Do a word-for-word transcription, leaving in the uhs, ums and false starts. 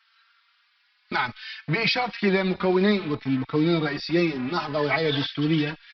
نعم بإشارتك إلى مكونين المكونين الرئيسيين النهضة والعائلة الدستورية